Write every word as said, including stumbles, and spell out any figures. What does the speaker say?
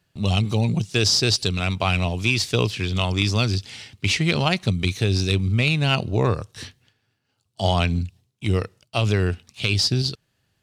well, I'm going with this system and I'm buying all these filters and all these lenses, be sure you like them because they may not work on your other cases.